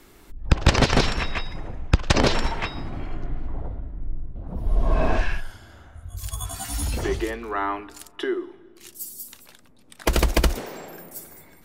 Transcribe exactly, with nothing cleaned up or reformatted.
Begin round two.